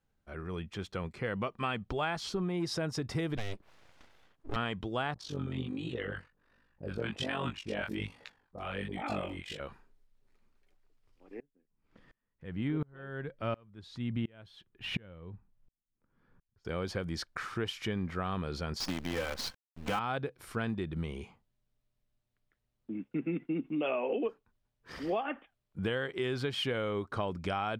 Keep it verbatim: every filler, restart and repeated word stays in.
I really just don't care. But my blasphemy sensitivity, my blasphemy meter, has been challenged, Jeffy, by a new T V show. What is it? Have you heard of the C B S show? They always have these Christian dramas on C B S. God Friended Me. No. What? There is a show called God